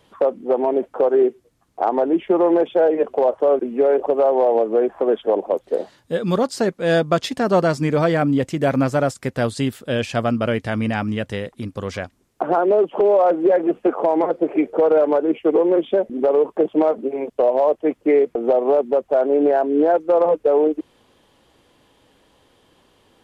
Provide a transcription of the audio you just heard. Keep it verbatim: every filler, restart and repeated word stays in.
زمانی کاری عملی شروع میشه، یک قوت‌ها جای خود و وظایف خودش اشغال خواسته. مراد صاحب، با چی تعداد از نیروهای امنیتی در نظر است که توظیف شوند برای تامین امنیت این پروژه؟ هنوز خو از یک استقامتی که کار عملی شروع میشه، در اون قسمت ساحاتی که ضرورت به تامین امنیت دارد، در اون